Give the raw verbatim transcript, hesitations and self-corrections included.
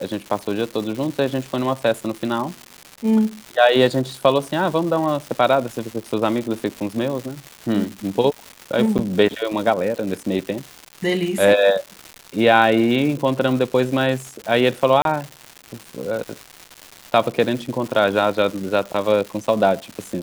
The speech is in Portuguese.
A gente passou o dia todo juntos, aí a gente foi numa festa no final. Hum. E aí a gente falou assim, ah, vamos dar uma separada, você fica com seus amigos, eu fico com os meus, né? Hum, um pouco. Aí eu fui, beijei uma galera nesse meio tempo. Delícia. É, e aí encontramos depois, mas aí ele falou, ah, tava querendo te encontrar, já, já, já tava com saudade, tipo assim,